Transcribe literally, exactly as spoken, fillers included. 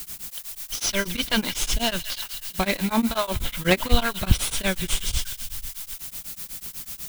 Surbiton is served by a number of regular bus services.